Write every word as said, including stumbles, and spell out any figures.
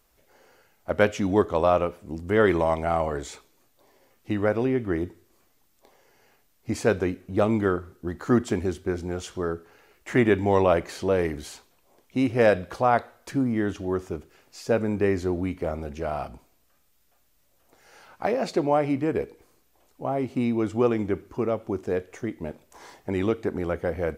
I bet you work a lot of very long hours." He readily agreed. He said the younger recruits in his business were treated more like slaves. He had clocked two years' worth of seven days a week on the job. I asked him why he did it, why he was willing to put up with that treatment, and he looked at me like I had